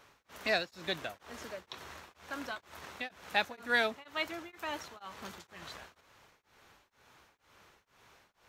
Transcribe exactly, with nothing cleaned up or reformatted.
Yeah, this is good though. This is good. Thumbs up. Yep, halfway so, through. Halfway through Beer Fest. Well, once we finish that.